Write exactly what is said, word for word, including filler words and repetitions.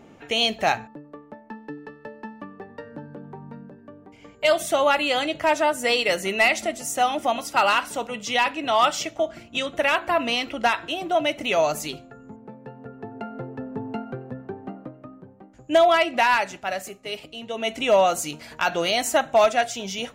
Tenta. Eu sou Ariane Cajazeiras e nesta edição vamos falar sobre o diagnóstico e o tratamento da endometriose. Não há idade para se ter endometriose. A doença pode atingir